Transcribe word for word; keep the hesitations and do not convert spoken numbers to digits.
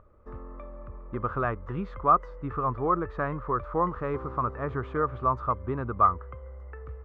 Je begeleidt drie squads die verantwoordelijk zijn voor het vormgeven van het Azure Service landschap binnen de bank.